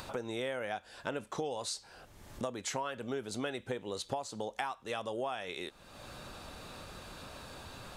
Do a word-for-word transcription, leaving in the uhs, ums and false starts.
in the area, and of course they'll be trying to move as many people as possible out the other way.